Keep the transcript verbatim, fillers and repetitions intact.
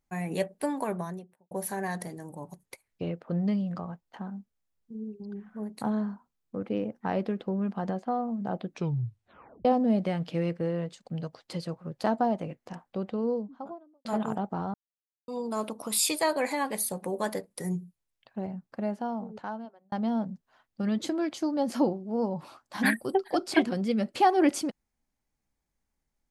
정말 예쁜 걸 많이 보고 살아야 되는 것 같아. 이게 본능인 것 같아. 음, 맞아. 아, 우리 아이들 도움을 받아서 나도 좀 피아노에 대한 계획을 조금 더 구체적으로 짜봐야 되겠다. 너도 학원 한번 잘 나도, 알아봐. 음, 나도 곧 시작을 해야겠어. 뭐가 됐든. 그래. 그래서 음. 다음에 만나면 너는 춤을 추면서 오고 나는 꽃, 꽃을 던지면 피아노를 치면